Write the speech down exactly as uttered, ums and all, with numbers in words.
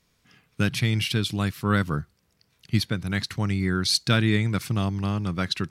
that changed his life forever. He spent the next twenty years studying the phenomenon of extraterrestrial